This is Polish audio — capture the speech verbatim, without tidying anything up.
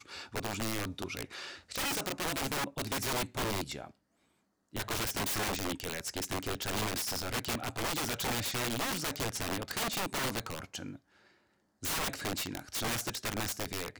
w odróżnieniu od dużej. Chciałem zaproponować Wam odwiedzenie Poledzia. Jako że jestem w samej ziemi kieleckiej, jestem kielczaninem z scyzorykiem, a Poledzie zaczyna się już za Kielcami, od Chęcin po Nowy Korczyn. Zamek w Chęcinach, trzynasty czternasty wiek,